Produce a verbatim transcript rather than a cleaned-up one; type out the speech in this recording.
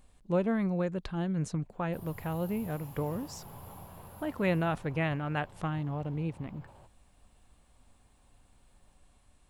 loitering away the time in some quiet locality out of doors. Likely enough, again, on that fine autumn evening.